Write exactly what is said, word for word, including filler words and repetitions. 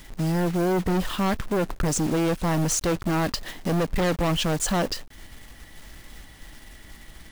There will be hot work presently, if I mistake not, in the Père Blanchard's hut.